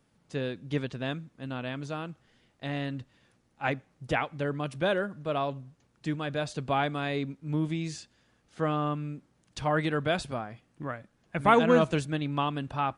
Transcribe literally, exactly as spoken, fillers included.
to give it to them and not Amazon. And I doubt they're much better, but I'll do my best to buy my movies from Target or Best Buy. Right. If I, mean, I, I don't with, know if there's many mom and pop